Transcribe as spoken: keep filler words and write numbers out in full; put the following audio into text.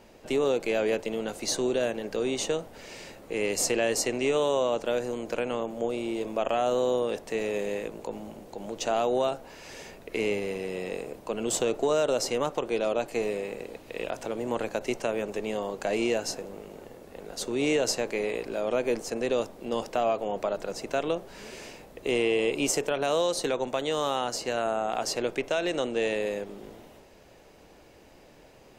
De que había tenido una fisura en el tobillo, eh, se la descendió a través de un terreno muy embarrado, este, con, con mucha agua, eh, con el uso de cuerdas y demás, porque la verdad es que eh, hasta los mismos rescatistas habían tenido caídas en, en la subida, o sea que la verdad que el sendero no estaba como para transitarlo. Eh, y se trasladó, se lo acompañó hacia, hacia el hospital, en donde